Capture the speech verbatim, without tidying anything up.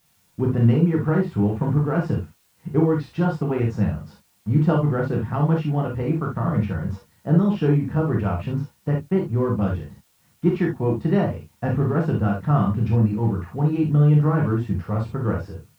with the Name Your Price tool from Progressive. It works just the way it sounds. You tell Progressive how much you want to pay for car insurance, and they'll show you coverage options that fit your budget. Get your quote today at Progressive dot com to join the over twenty-eight million drivers who trust Progressive.